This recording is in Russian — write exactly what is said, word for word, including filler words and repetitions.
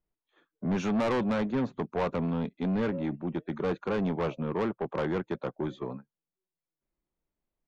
Международное агентство по атомной энергии будет играть крайне важную роль по проверке такой зоны.